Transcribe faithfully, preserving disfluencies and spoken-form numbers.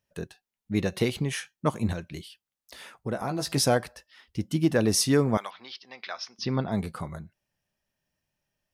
weder technisch noch inhaltlich. Oder anders gesagt, die Digitalisierung war noch nicht in den Klassenzimmern angekommen.